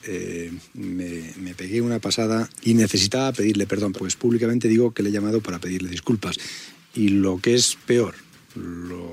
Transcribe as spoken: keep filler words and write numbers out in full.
eh, me, me pegué una pasada y necesitaba pedirle perdón, pues públicamente digo que le he llamado para pedirle disculpas. Y lo que es peor, lo